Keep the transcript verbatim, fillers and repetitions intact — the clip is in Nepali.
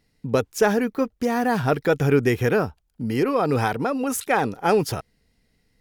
बच्चाहरूको प्यारा हरकतहरू देखेर मेरो अनुहारमा मुस्कान आउँछ।